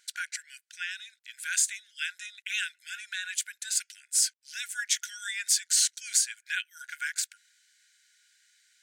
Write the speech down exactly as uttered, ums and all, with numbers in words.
spectrum of planning, investing, lending, and money management disciplines. Leverage Corient's exclusive network of experts.